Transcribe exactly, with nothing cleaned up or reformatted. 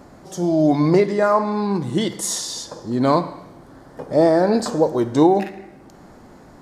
to medium heat, you know. And what we do,